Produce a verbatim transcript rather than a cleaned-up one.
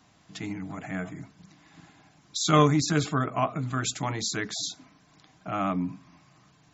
and what have you. So he says for uh, verse twenty-six, um,